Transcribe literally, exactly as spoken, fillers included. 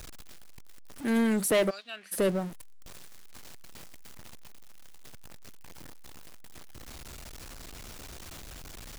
امم سابع وقفنا عند السابع.